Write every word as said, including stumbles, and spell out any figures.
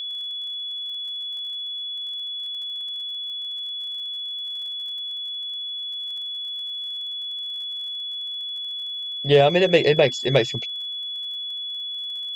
Yeah, I mean it make it makes it makes complete